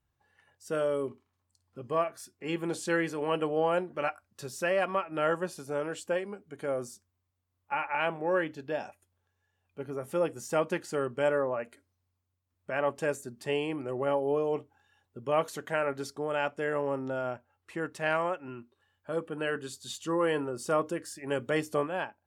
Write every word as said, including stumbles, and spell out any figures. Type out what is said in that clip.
So the Bucs even a series at one to one. But I, to say I'm not nervous is an understatement because I, I'm worried to death because I feel like the Celtics are a better like battle tested team and they're well oiled. The Bucs are kind of just going out there on uh, pure talent and hoping they're just destroying the Celtics, you know, based on that.